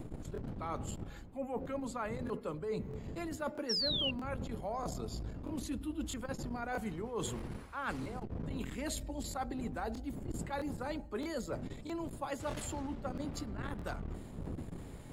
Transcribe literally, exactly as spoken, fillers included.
os deputados. Convocamos a Enel também. Eles apresentam um mar de rosas, como se tudo tivesse maravilhoso. A ANEEL tem responsabilidade de fiscalizar a empresa e não faz absolutamente nada.